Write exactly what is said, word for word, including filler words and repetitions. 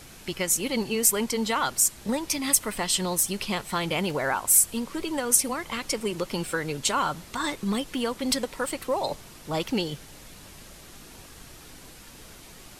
Because you didn't use LinkedIn Jobs. LinkedIn has professionals you can't find anywhere else, including those who aren't actively looking for a new job, but might be open to the perfect role, like me.